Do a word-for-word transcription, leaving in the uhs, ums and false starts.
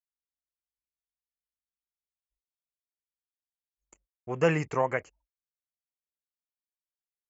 Удали трогать.